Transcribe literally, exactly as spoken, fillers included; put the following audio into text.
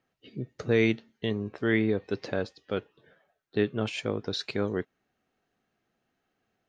He played in three of the Tests but did not show the skill required.